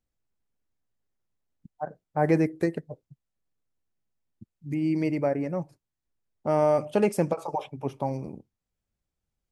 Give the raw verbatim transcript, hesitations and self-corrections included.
आ- आगे देखते हैं क्या। भी मेरी बारी है ना। अ, चल एक सिंपल सा क्वेश्चन पूछता हूँ।